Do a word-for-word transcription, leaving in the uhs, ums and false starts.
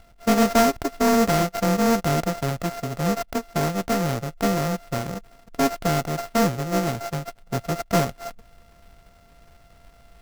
To resolve the foundation of the data's antecedents before the genetic genome cell, let's gather through the lesson with its base.